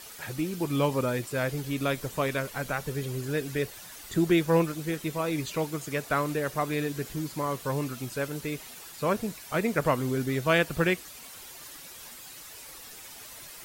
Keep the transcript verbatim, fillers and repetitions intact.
Khabib would love it, I'd say. I think he'd like to fight at, at that division. He's a little bit too big for one fifty-five. He struggles to get down there. Probably a little bit too small for one seventy. So I think I think there probably will be. If I had to predict,